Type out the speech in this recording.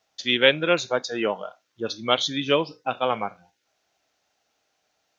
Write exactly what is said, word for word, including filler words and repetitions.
Els divendres vaig a ioga i els dimarts i dijous a ca la Marga.